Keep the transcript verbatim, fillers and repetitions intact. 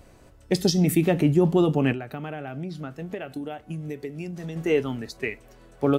Esto significa que yo puedo poner la cámara a la misma temperatura independientemente de dónde esté. Por lo